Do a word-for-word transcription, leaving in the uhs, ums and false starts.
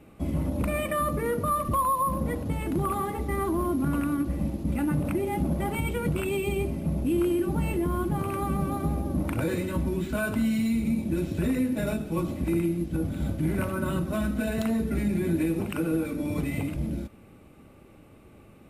Les nobles enfants de ces bois de Saint-Romain, Jamaqulette avait jeudi, il ouvrit la main. Ayant pour sa vie de ces terres proscrites, plus l'homme n'empruntait, plus les routes maudites.